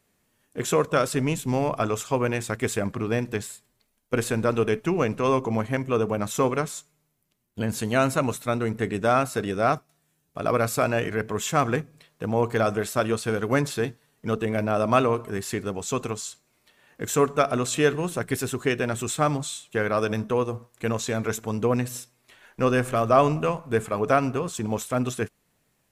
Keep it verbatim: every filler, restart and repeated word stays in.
Exhorta asimismo a los jóvenes a que sean prudentes, presentándote tú en todo como ejemplo de buenas obras, la enseñanza mostrando integridad, seriedad, palabra sana y irreprochable, de modo que el adversario se avergüence y no tenga nada malo que decir de vosotros. Exhorta a los siervos a que se sujeten a sus amos, que agraden en todo, que no sean respondones, no defraudando, defraudando, sino mostrándose